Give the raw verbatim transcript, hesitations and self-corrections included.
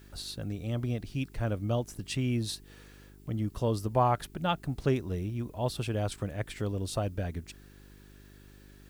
and the ambient heat kind of melts the cheese when you close the box, but not completely. You also should ask for an extra little side bag of cheese.